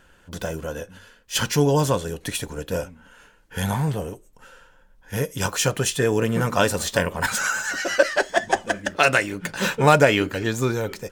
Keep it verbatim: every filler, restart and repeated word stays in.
舞台裏で社長がわざわざ寄ってきてくれて、うん、えなんだろうえ役者として俺になんか挨拶したいのかなまだ言うかまだ言うかそうじゃなくて